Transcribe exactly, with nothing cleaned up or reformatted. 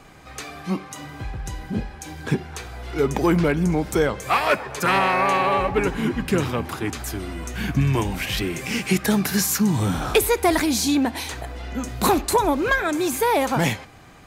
Le brume alimentaire à table, car après tout, manger est un besoin. Et c'est tel régime. Prends-toi en main, misère. Mais